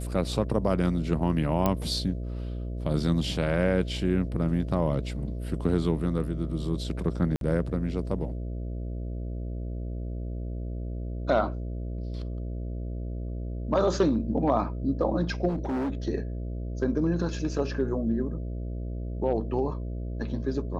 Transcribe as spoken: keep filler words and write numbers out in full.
ficar só trabalhando de home office, fazendo chat, pra mim tá ótimo. Fico resolvendo a vida dos outros e trocando ideia, pra mim já tá bom. É. Mas assim, vamos lá. Então a gente conclui que Centenário de Inteligência Artificial escreveu um livro, o autor é quem fez o prompt.